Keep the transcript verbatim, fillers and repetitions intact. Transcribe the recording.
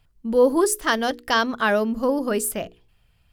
বহু স্থানত কাম আৰম্ভও হৈছে।